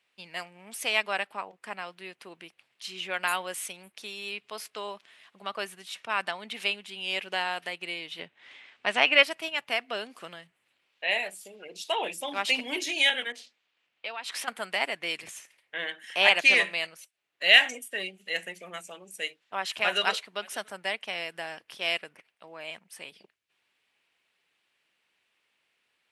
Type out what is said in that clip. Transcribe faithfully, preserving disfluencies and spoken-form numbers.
E não, não sei agora qual o canal do YouTube de jornal assim que postou alguma coisa do tipo, ah, da onde vem o dinheiro da, da igreja. Mas a igreja tem até banco, né? É, sim. Eles estão, eles estão, tem que... muito dinheiro, né? Eu acho que o Santander é deles. É. Era, aqui, pelo menos. É, não sei. Essa informação não sei. Eu acho que, é, eu... acho que o Banco Santander que, é da, que era, ou é, não sei.